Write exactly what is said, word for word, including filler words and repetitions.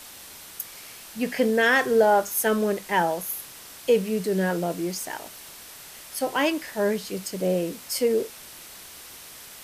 You cannot love someone else if you do not love yourself. So I encourage you today to